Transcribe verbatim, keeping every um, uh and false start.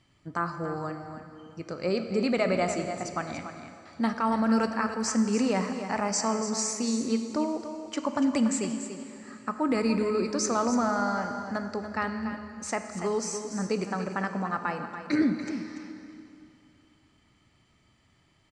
tahun gitu. Eh, jadi beda-beda sih responnya. Nah, kalau menurut aku sendiri ya, resolusi itu cukup penting sih. Aku dari dulu itu selalu menentukan set goals, nanti di tahun depan aku mau ngapain.